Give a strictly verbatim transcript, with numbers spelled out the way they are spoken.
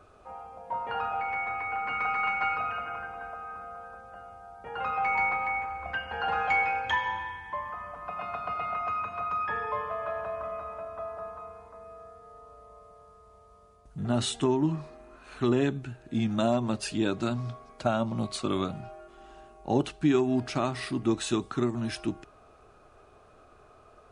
Na stolu chlieb i mamac jedan, tamno crven. Otpio ovu čašu dok se o krvni štup